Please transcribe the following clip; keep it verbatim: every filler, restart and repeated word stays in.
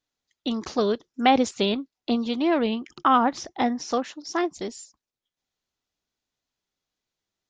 include medicine, engineering, arts, and social sciences.